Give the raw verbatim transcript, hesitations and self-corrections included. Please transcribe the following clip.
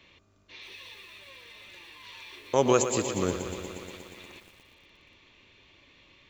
области тьмы.